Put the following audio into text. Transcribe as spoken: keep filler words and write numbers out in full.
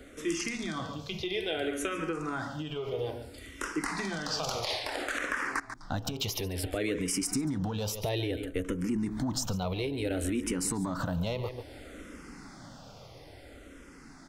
Освещение Екатерина Александровна Еремина. Екатерина Александровна. Отечественной заповедной системе более ста лет. Это длинный путь становления и развития особо охраняемых